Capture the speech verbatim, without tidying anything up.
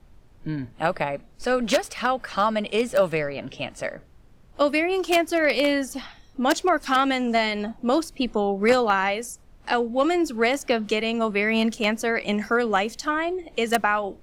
Mm. Okay. So just how common is ovarian cancer? Ovarian cancer is much more common than most people realize. A woman's risk of getting ovarian cancer in her lifetime is about